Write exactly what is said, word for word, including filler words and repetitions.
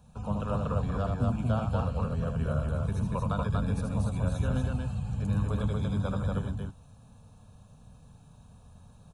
contra la propiedad pública por la propiedad privada. Es importante tener esas consideraciones, tener en cuenta que